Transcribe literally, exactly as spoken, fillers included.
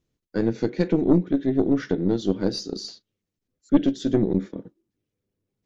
Eine Verkettung unglücklicher Umstände, so heißt es, führte zu dem Unfall.